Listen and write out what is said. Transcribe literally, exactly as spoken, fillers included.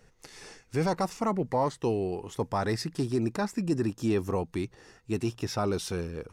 Βέβαια, κάθε φορά που πάω στο, στο Παρίσι και γενικά στην κεντρική Ευρώπη, γιατί έχει και σε άλλες